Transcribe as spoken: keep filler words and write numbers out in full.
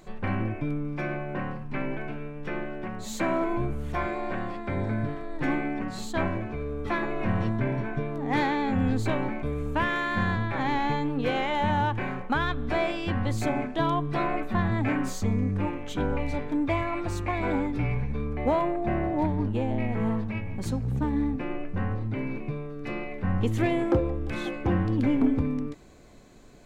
So fine, so fine, so fine, yeah. My baby's so doggone fine, send cold chills up and down the spine. Whoa, yeah, so fine. He thrills me.